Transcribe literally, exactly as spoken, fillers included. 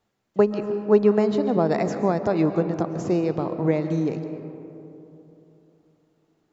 When you when you mentioned about the exco, I thought you were going to talk say about rally. Eh?